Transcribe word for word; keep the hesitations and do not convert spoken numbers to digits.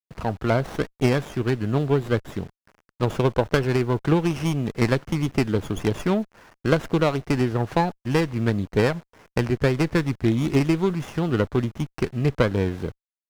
mettre en place et assurer de nombreuses actions. Dans ce reportage, elle évoque l'origine et l'activité de l'association, la scolarité des enfants, l'aide humanitaire. Elle détaille l'état du pays et l'évolution de la politique népalaise.